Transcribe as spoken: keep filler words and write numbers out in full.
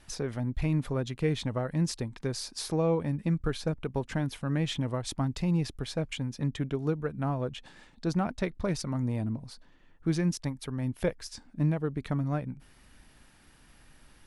and painful education of our instinct, this slow and imperceptible transformation of our spontaneous perceptions into deliberate knowledge, does not take place among the animals, whose instincts remain fixed and never become enlightened.